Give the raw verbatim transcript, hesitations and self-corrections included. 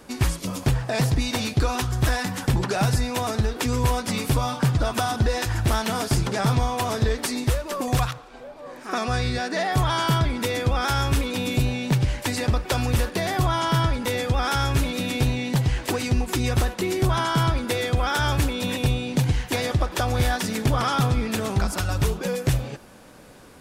S P D call, eh, Bugazzi one look you want it for. Toba be, man no sigamo one leti. I'ma either they want me, they want me. They say but I'm either they want me, they want me. When you move your body, want me, they want me. Yeah, you put on where I see wow, you know. Cause I go baby.